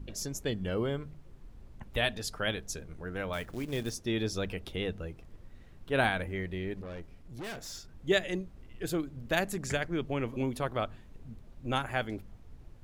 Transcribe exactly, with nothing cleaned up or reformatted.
And since they know him, that discredits him. Where they're like, we knew this dude as like a kid. Like, get out of here, dude. Like, yes, yeah, and so that's exactly the point of when we talk about not having